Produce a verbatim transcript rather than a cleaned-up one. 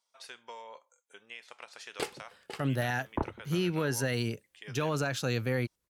From that, he was a Joel was actually a very